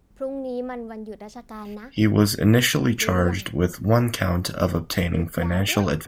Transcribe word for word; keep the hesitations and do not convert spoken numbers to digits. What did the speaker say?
พรุ่งนี้มันวันหยุดราชการนะ He was initially charged with one count of obtaining financial advantage